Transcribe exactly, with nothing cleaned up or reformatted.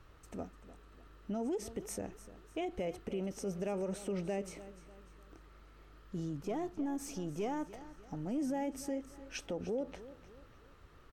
Но выспится и опять примется здраво рассуждать. Едят нас, едят, а мы, зайцы, что год